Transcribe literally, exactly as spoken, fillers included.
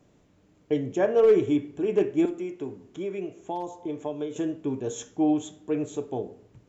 In January he pleaded guilty to giving false information to the school's principal